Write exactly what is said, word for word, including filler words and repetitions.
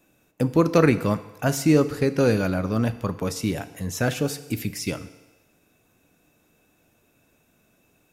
En Puerto Rico ha sido objeto de galardones por poesía, ensayos y ficción.